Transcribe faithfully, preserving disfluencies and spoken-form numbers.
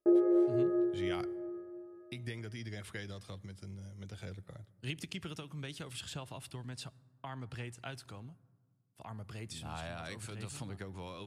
Mm-hmm. Dus ja, ik denk dat iedereen vrede had gehad met een, uh, met een gele kaart. Riep de keeper het ook een beetje over zichzelf af door met zijn armen breed uit te komen? Of armen breed is nou ja, ik, dat vond ik ook wel